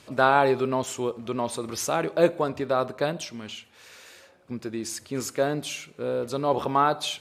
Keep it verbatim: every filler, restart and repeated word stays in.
da área do nosso, do nosso adversário, a quantidade de cantos, mas, como te disse, quinze cantos, dezanove remates,